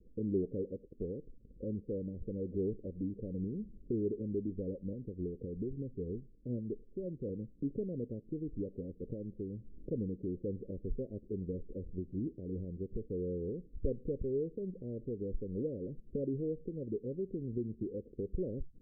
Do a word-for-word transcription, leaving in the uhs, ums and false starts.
in local export, ensure national growth of the economy, aid in the development of local businesses, and strengthen economic activity across the country. Communications Officer at Invest S V T, Alejandro Tesorero, said preparations are progressing well for the hosting of the Everything Vinci Expo Plus